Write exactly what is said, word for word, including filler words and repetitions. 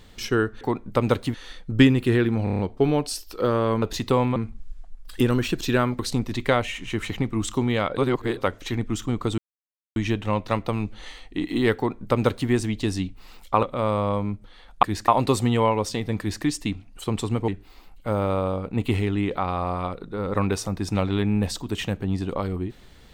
Sure. Jako tam Darti by Nikki Haley mohlo pomoct, ale přitom jenom ještě přidám, jak s ním ty říkáš, že všechny průzkumy, a tak všechny průzkumy ukazují, že Donald Trump tam jako tam drtivě zvítězí. Ale um, a on to zmiňoval vlastně i ten Chris Christie v tom, co jsme povedali. Uh, Nikki Haley a Ron DeSantis nalili neskutečné peníze do Iovy.